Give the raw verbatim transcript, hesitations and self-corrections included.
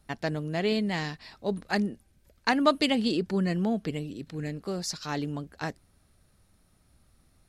natanong na rin na, o, an, ano bang pinag-iipunan mo? Pinag-iipunan ko sakaling mag... At,